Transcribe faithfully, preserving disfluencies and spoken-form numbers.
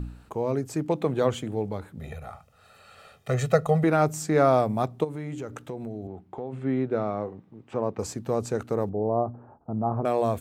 koalícii, potom v ďalších voľbách vyhrá. Takže tá kombinácia Matovič a k tomu COVID a celá tá situácia, ktorá bola, nahrala